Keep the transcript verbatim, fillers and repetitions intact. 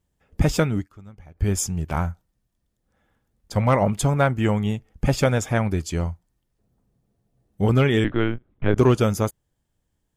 패션 위크는 발표했습니다. 정말 엄청난 비용이 패션에 사용되지요. 오늘 읽을 베드로전서